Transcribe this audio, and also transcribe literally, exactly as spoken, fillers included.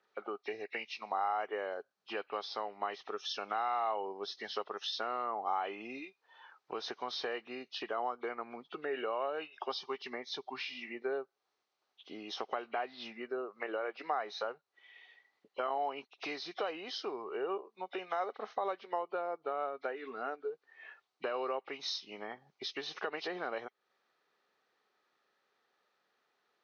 de repente numa área de atuação mais profissional, você tem sua profissão, aí você consegue tirar uma grana muito melhor e, consequentemente, seu custo de vida e sua qualidade de vida melhora demais, sabe? Então, em quesito a isso, eu não tenho nada para falar de mal da, da, da Irlanda, da Europa em si, né? Especificamente a Irlanda. A Irlanda